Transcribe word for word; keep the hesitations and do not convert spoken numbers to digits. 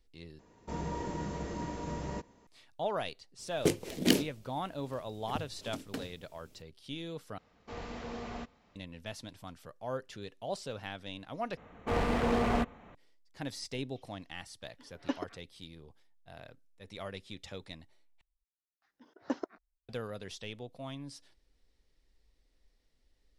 is. All right, so we have gone over a lot of stuff related to ArtTakeQ, from an investment fund for art to it also having, I wanted to kind of stablecoin aspects that the ArtTakeQ, uh, that the ArtTakeQ token. There are other stable coins.